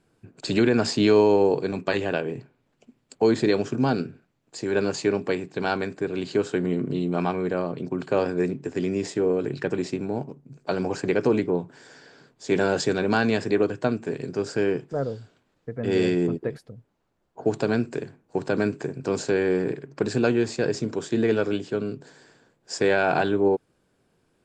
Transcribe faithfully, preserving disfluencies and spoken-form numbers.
Si yo hubiera nacido en un país árabe, hoy sería musulmán. Si hubiera nacido en un país extremadamente religioso y mi, mi mamá me hubiera inculcado desde, desde el inicio el catolicismo, a lo mejor sería católico. Si hubiera nacido en Alemania, sería protestante. Entonces, Claro, depende del eh, contexto. justamente, justamente. Entonces, por ese lado yo decía, es imposible que la religión sea algo